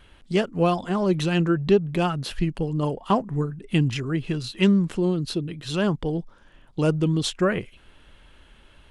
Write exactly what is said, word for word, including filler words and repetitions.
Yet while Alexander did God's people no outward injury, his influence and example led them astray.